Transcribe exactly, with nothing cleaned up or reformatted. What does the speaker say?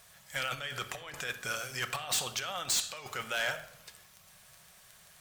And I made the point that the, the Apostle John spoke of that